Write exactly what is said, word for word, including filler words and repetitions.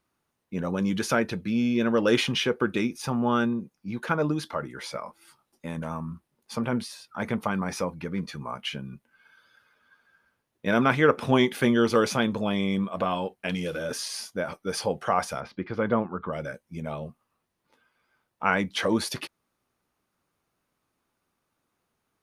You know, when you decide to be in a relationship or date someone, you kind of lose part of yourself. And um, sometimes I can find myself giving too much. And and I'm not here to point fingers or assign blame about any of this, that this whole process, because I don't regret it. You know, I chose to